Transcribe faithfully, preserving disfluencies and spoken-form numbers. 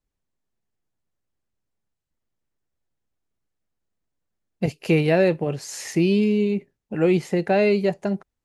Es que ya de por sí los Isekai ya están